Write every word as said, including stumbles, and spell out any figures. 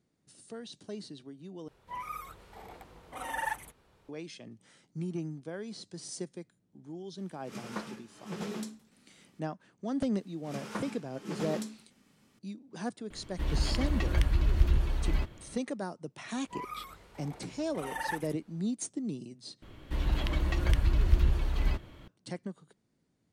first places where you will needing very specific rules and guidelines to be followed. Now, one thing that you want to think about is that you have to expect the sender to think about the package and tailor it so that it meets the needs. Technical